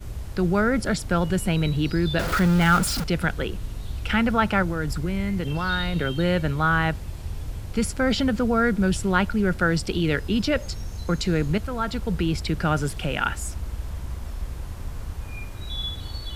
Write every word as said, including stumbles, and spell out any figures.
The words are spelled the same in Hebrew, but pronounced differently, kind of like our words wind and wind or live and live. This version of the word most likely refers to either Egypt or to a mythological beast who causes chaos.